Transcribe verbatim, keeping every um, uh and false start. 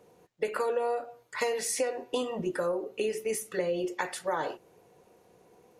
The color Persian indigo is displayed at right.